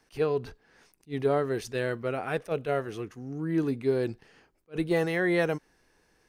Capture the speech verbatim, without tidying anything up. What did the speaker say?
killed Yu Darvish there, but I thought Darvish looked really good. But again, Arrieta